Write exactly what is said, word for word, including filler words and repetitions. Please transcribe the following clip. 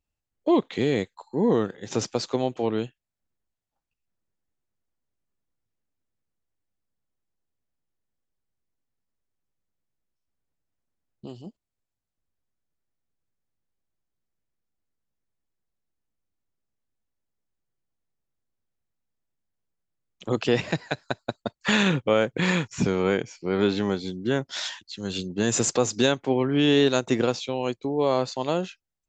Ok, cool. Et ça se passe comment pour lui? Mhm. Ok, ouais, c'est vrai, c'est vrai, ouais, j'imagine bien, j'imagine bien. Et ça se passe bien pour lui, l'intégration et tout à son âge?